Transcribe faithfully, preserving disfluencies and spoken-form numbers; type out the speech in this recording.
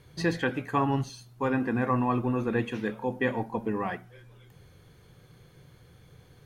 Las licencias Creative Commons pueden tener o no algunos derechos de copia o copyright.